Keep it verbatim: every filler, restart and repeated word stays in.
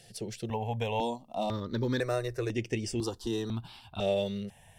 co už tu dlouho bylo, a, nebo minimálně ty lidi, kteří jsou zatím, um,